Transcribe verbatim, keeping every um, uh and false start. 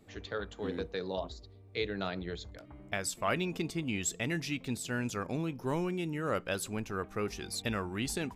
territory mm. that they lost eight or nine years ago. As fighting continues, energy concerns are only growing in Europe as winter approaches. In a recent